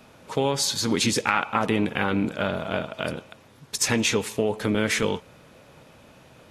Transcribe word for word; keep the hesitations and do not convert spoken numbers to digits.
course, which is adding um, a, a potential for commercial